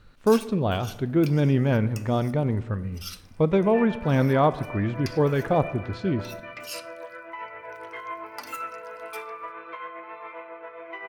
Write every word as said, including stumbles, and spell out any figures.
First and last, a good many men have gone gunning for me, but they've always planned the obsequies before they caught the deceased.